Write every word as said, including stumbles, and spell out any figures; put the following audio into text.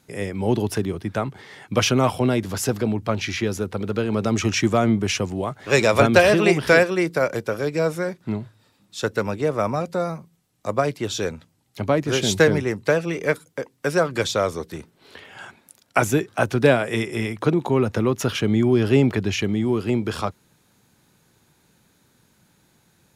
מאוד רוצה להיות איתם. בשנה האחרונה התווסף גם אולפן שישי הזה, אתה מדבר עם אדם של שבעה ימים בשבוע. רגע, אבל תאר לי, תאר לי את הרגע הזה, שאתה מגיע ואמרת, הבית ישן. הבית ישן, כן. שתי מילים, תאר לי איזה הרגשה הזאת היא. אז אתה יודע, קודם כל, אתה לא צריך שהם יהיו ערים, כדי שהם יהיו ערים בך.